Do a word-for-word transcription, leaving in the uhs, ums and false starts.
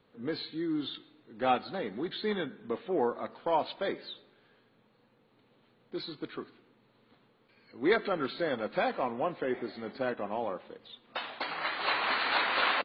misuse God's name. We've seen it before across faiths. This is the truth. We have to understand, attack on one faith is an attack on all our faiths.